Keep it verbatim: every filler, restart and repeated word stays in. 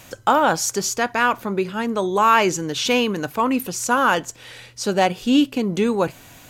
us to step out from behind the lies and the shame and the phony facades so that he can do what